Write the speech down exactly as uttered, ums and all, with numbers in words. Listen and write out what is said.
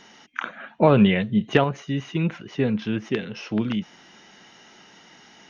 二年以江西星子县知县署理。